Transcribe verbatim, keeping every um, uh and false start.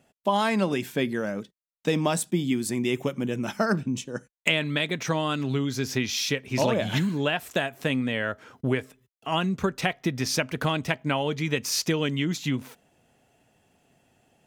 finally figure out they must be using the equipment in the Harbinger. And Megatron loses his shit. He's oh, like, yeah. you left that thing there with unprotected Decepticon technology that's still in use. You